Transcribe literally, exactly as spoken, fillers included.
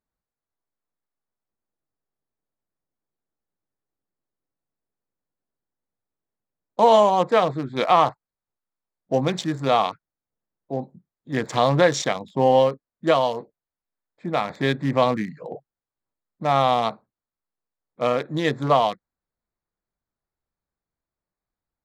哦，这样是不是？啊，我们其实啊，我也常常在想说要去哪些地方旅游。那呃，你也知道